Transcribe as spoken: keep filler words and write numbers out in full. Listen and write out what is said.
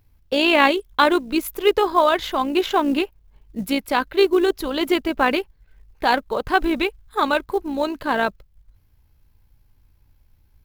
AI আরও বিস্তৃত হওয়ার সঙ্গে সঙ্গে যে চাকরিগুলো চলে যেতে পারে তার কথা ভেবে আমার খুব মন খারাপ।